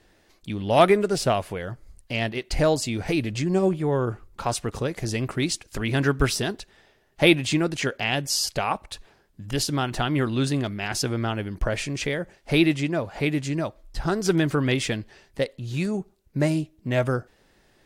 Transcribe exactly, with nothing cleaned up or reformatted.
You log into the software, and it tells you, hey, did you know your cost per click has increased three hundred percent? Hey, did you know that your ads stopped this amount of time? You're losing a massive amount of impression share. Hey, did you know? Hey, did you know? Tons of information that you may never